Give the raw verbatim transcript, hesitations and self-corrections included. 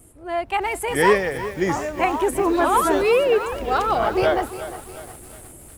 Uh, can I say yeah, so? Yeah, yeah, please. Thank you so much. Oh, sweet. Wow.